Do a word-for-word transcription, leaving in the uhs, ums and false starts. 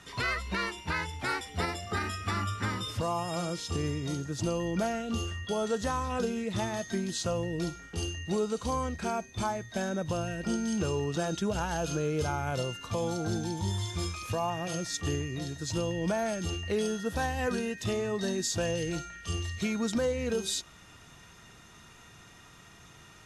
Frosty the Snowman was a jolly happy soul, with a corncob pipe and a button nose and two eyes made out of coal. Frosty the Snowman is a fairy tale, they say. He was made of